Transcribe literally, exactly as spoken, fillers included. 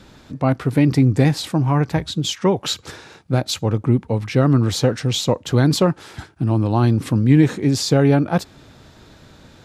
by preventing deaths from heart attacks and strokes? That's what a group of German researchers sought to answer. And on the line from Munich is Serjan At.